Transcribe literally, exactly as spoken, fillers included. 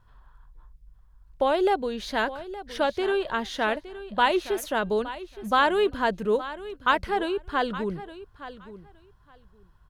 পয়লা বৈশাখ, সতেরোই আষাঢ়, বাইশে শ্রাবণ, বারোই ভাদ্র, আঠারোই ফাল্গুন।